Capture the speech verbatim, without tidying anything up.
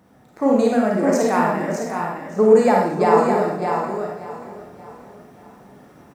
พรุ่งนี้มันวันหยุดราชการราชการรู้หรือยังหยุดยาวหยุดยาวด้วย